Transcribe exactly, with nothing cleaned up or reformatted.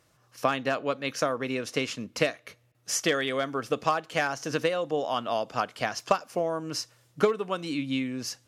Find out what makes our radio station tick. Stereo Embers, the podcast, is available on all podcast platforms. Go to the one that you use,